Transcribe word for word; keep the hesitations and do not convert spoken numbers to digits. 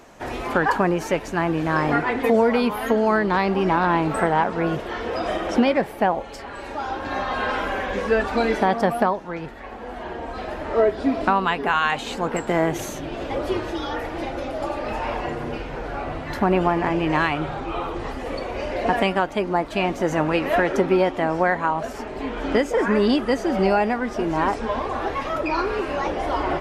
for twenty-six ninety-nine. forty-four ninety-nine for that wreath. It's made of felt. Is that twenty? That's a felt wreath. Or a two oh my gosh, look at this. twenty-one ninety-nine. I think I'll take my chances and wait for it to be at the warehouse. This is neat. This is new. I've never seen that.